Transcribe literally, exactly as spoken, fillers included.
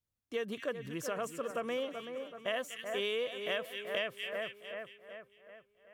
द्व्यधिकद्विसहस्रतमे S A F F